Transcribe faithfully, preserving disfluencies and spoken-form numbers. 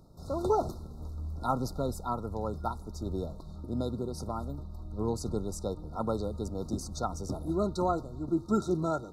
Going well. Out of this place, out of the void, back for T V A. We may be good at surviving, but we're also good at escaping. I wager it gives me a decent chance, isn't it? You won't die, though. You'll be brutally murdered.